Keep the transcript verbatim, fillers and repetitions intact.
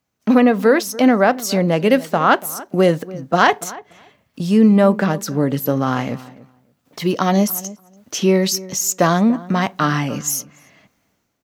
When a verse interrupts your negative thoughts with "but," you know God's word is alive. To be honest, tears stung my eyes.